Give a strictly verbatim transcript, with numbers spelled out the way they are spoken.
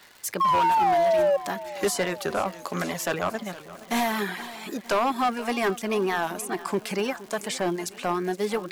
ska behålla dem eller inte. Hur ser det ut idag? Kommer ni sälja av en del? Eh, idag har vi väl egentligen inga såna konkreta försörjningsplaner. Vi gjorde